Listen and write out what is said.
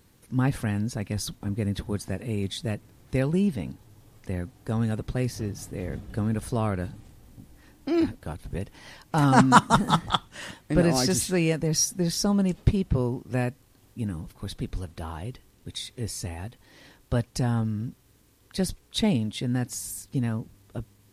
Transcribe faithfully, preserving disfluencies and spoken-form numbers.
my friends, I guess I'm getting towards that age, that they're leaving. They're going other places. They're going to Florida. Mm. God forbid. Um, but know, it's I just, just the, uh, there's, there's so many people that, you know, of course people have died, which is sad. But um, just change, and that's, you know, a